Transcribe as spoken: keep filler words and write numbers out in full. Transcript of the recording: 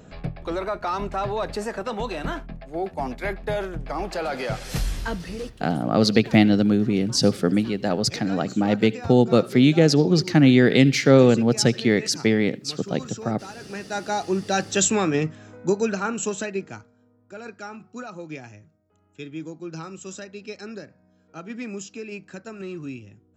Colour का काम था वो अच्छे से खत्म हो गया ना? वो कॉन्ट्रैक्टर गांव चला गया. Um, I was a big fan of the movie, and so for me, that was kind of like my big pull. But for you guys, what was kind of your intro, and what's like your experience with like the property? Tarak Mehta का उल्टा चश्मा में Gokuldham society का colour काम पूरा हो गया है. फिर भी गोकुलधाम सोसाइटी के अंदर अभी भी मुश्किल ही खत्म नहीं हुई है.